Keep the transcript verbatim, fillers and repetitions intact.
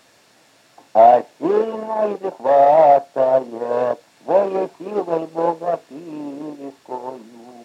А сильной же хватает, своей силой богатырскою.